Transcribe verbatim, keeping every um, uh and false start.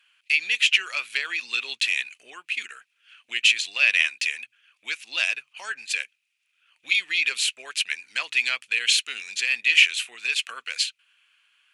A mixture of very little tin or pewter, which is lead and tin, with lead hardens it. We read of sportsmen melting up their spoons and dishes for this purpose.